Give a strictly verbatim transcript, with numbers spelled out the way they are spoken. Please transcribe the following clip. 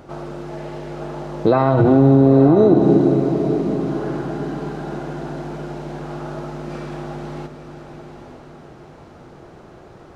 lahu